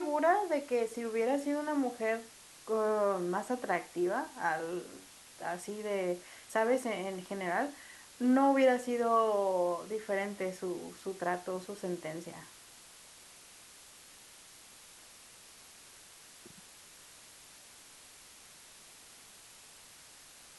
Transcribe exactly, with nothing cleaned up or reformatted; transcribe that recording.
segura de que si hubiera sido una mujer uh, más atractiva, al, así de, ¿sabes? En, en general, no hubiera sido diferente su, su trato, su sentencia.